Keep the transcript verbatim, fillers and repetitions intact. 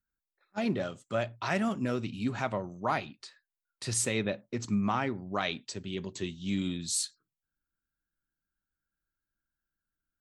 Kind of, but I don't know that you have a right to say that it's my right to be able to use